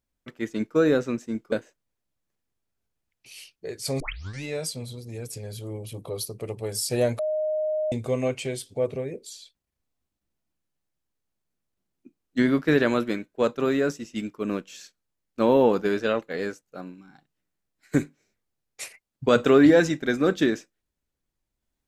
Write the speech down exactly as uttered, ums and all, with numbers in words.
Porque cinco días son cinco días. Eh, son sus días, son sus días, tiene su, su costo, pero pues serían cinco noches, cuatro días. Yo digo que sería más bien cuatro días y cinco noches. No, debe ser al revés, está mal. Cuatro días y tres noches.